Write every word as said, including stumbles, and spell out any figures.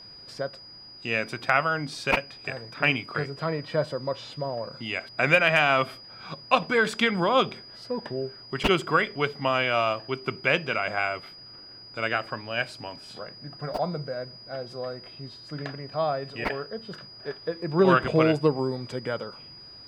set. Yeah, it's a tavern set. Yeah, tiny, tiny crate. Because the tiny chests are much smaller. Yes. And then I have a bearskin rug. So cool. Which goes great with my uh, with the bed that I have that I got from last month's. Right. You can put it on the bed as like he's sleeping beneath hides, yeah. or it just it, it really pulls it, the room together.